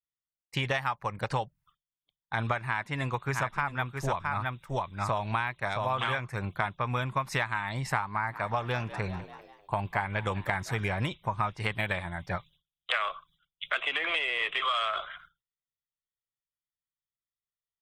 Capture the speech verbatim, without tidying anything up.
ที่ได้รับผลกระทบอันปัญหาที่หนึ่งก็คือสภาพน้ำท่วมเนาะน้ำท่วมเนาะสองมาก็เว้าเรื่องถึงการประเมินความเสียหายสามมาก็เว้าเรื่องถึงของการระดมการช่วยเหลือนี่พวกเฮาจะเฮ็ดแนวใดหั่นน่ะเจ้าเจ้าอันที่หนึ่งนี่ที่ว่า